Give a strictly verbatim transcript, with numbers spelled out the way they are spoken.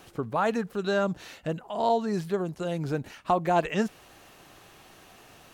provided for them and all these different things, and how God in-